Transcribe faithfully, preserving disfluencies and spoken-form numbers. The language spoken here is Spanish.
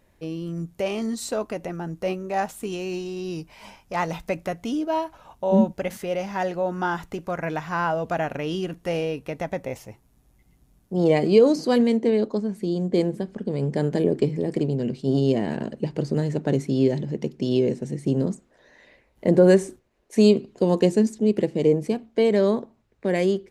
intenso que te mantenga así a la expectativa o prefieres algo más tipo relajado para reírte? ¿Qué te apetece? Mira, yo usualmente veo cosas así intensas porque me encanta lo que es la criminología, las personas desaparecidas, los detectives, asesinos. Entonces, sí, como que esa es mi preferencia, pero por ahí